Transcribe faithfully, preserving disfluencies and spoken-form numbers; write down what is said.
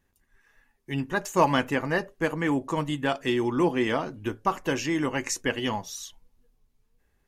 Une plateforme internet permet aux candidats et aux lauréats de partager leur expérience.